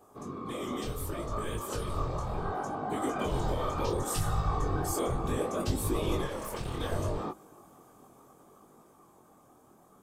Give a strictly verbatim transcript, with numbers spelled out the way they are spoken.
Nigga me a freak, bad freak. Nigga bubble bubbles. Suck that like you fiend out.